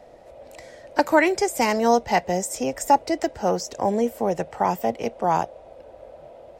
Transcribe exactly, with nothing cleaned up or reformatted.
According to Samuel Pepys, he accepted the post only for the profit it brought.